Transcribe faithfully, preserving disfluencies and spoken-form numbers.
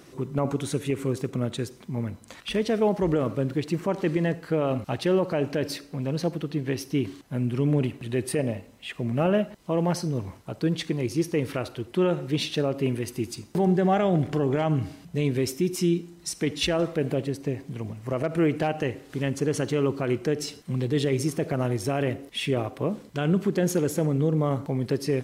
N-au putut să fie folosite până în acest moment. Și aici avem o problemă, pentru că știm foarte bine că acele localități unde nu s-a putut investi în drumuri județene și comunale au rămas în urmă. Atunci când există infrastructură, vin și celelalte investiții. Vom demara un program de investiții special pentru aceste drumuri. Vor avea prioritate, bineînțeles, acele localități unde deja există canalizare și apă, dar nu putem să lăsăm în urmă comunitățile